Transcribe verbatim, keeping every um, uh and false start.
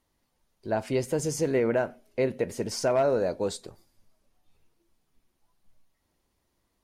La fiesta se celebra el tercer sábado de agosto.